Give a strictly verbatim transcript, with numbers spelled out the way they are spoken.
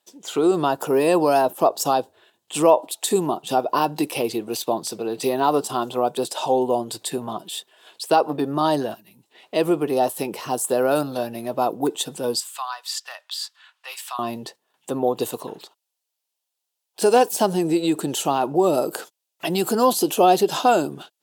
through in my career where perhaps I've dropped too much, I've abdicated responsibility, and other times where I've just held on to too much. So that would be my learning. Everybody, I think, has their own learning about which of those five steps they find the more difficult. So that's something that you can try at work, and you can also try it at home.